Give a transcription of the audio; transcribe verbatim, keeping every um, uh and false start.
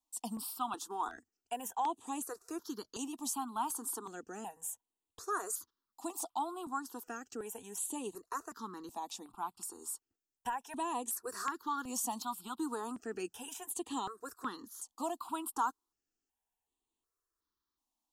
and so much more. And it's all priced at fifty to eighty percent less than similar brands. Plus, Quince only works with factories that use safe and ethical manufacturing practices. Pack your bags with high-quality essentials you'll be wearing for vacations to come with Quince. Go to quince dot com.